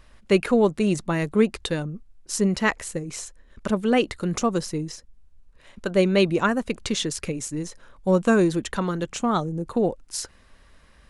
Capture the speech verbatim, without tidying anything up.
They called these by a Greek term, syntaxes, but of late controversies. But they may be either fictitious cases or those which come under trial in the courts.